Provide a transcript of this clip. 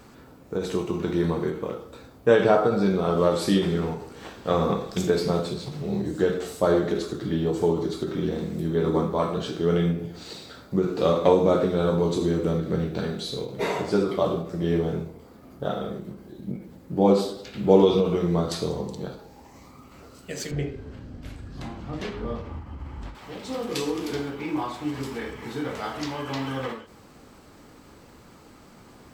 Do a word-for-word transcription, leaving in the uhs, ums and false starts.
best who took the game away. But yeah, it happens in, I've, I've seen, you know, uh, in test matches, you know, you get five wickets quickly or four wickets quickly and you get a one partnership. Even in with uh, our batting lineup also, we have done it many times. So it's just a part of the game, and yeah, balls, ball was not doing much, so yeah. Yes, Sydney. Uh, Hardik, uh, what's the role in the team asking you to play? Is it a batting all rounder?